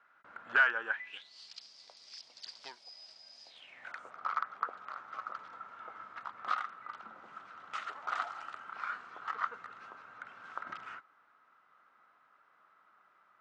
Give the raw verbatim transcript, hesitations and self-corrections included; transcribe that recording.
Ya, ya, ya.